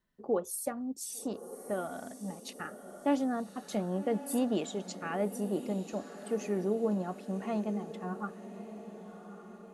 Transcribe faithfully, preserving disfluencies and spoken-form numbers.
过香气的奶茶，但是呢，它整一个基底是茶的基底更重。就是如果你要评判一个奶茶的话，